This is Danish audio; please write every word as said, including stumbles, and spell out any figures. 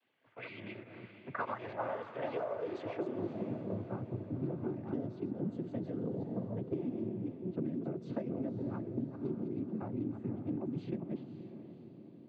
som er tre